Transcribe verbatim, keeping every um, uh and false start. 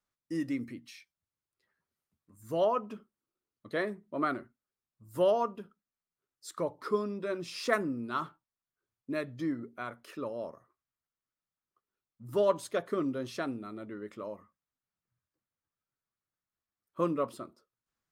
i din pitch. Vad, okej, okay, var med nu. Vad ska kunden känna när du är klar? Vad ska kunden känna när du är klar? hundra procent.